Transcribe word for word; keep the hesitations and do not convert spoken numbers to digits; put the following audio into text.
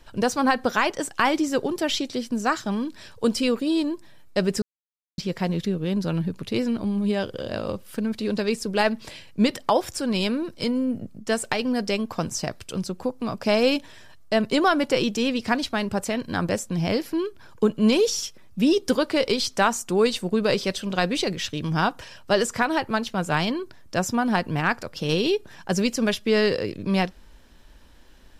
Und dass man halt bereit ist, all diese unterschiedlichen Sachen und Theorien, äh, beziehungsweise hier keine Theorien, sondern Hypothesen, um hier äh, vernünftig unterwegs zu bleiben, mit aufzunehmen in das eigene Denkkonzept und zu gucken, okay, ähm, immer mit der Idee, wie kann ich meinen Patienten am besten helfen und nicht, wie drücke ich das durch, worüber ich jetzt schon drei Bücher geschrieben habe? Weil es kann halt manchmal sein, dass man halt merkt, okay, also wie zum Beispiel, mir hat